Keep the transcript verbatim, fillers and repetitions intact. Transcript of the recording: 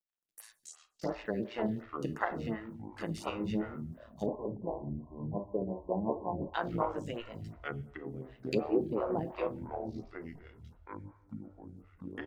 frustration, depression, confusion, hopelessness, unmotivated. If you feel like you're motivated,